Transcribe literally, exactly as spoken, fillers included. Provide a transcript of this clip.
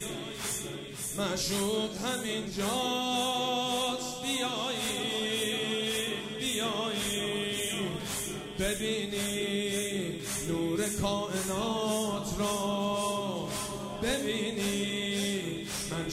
معشوق همین جاست، بیایید بیایید ببینید نور کائنات را، ببینید